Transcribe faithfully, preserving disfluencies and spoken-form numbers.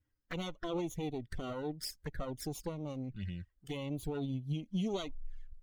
And I've always hated cards, the card system, and mm-hmm. games where you, you, you like